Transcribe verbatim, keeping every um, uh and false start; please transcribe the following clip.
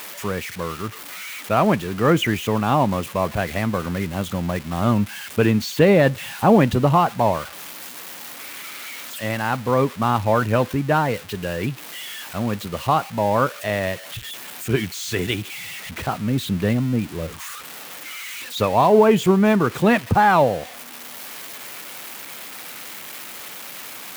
fresh burger. So I went to the grocery store and I almost bought a pack of hamburger meat and I was going to make my own. But instead, I went to the Hot Bar. And I broke my heart healthy diet today. I went to the Hot Bar at Food City and got me some damn meatloaf. So always remember Clint Powell.